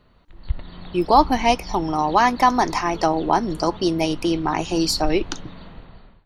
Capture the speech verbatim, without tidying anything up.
如果佢喺銅鑼灣金文泰道搵唔到便利店買汽水